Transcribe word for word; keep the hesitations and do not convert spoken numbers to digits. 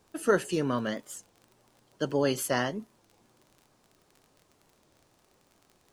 "For a few moments," the boy said.